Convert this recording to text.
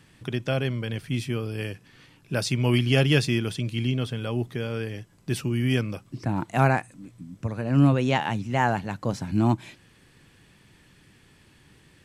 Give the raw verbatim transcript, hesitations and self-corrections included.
concretar en beneficio de las inmobiliarias y de los inquilinos en la búsqueda de, de su vivienda. Está. Ahora, por lo general uno veía aisladas las cosas, ¿no?